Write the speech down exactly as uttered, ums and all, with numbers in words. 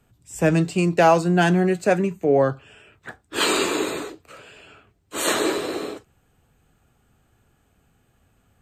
seventeen thousand nine hundred seventy-four,